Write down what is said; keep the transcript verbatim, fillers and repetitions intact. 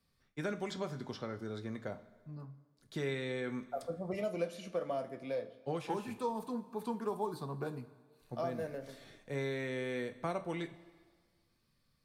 Ήταν πολύ συμπαθητικός χαρακτήρας γενικά. Ναι. Και... Αυτό που πήγε να δουλέψει στο σούπερ μάρκετ, λες. Όχι, όχι. όχι το, αυτό, αυτό που πυροβόλησαν, ο Μπένι. Α, ναι, ναι, ναι. Ε, πάρα πολύ...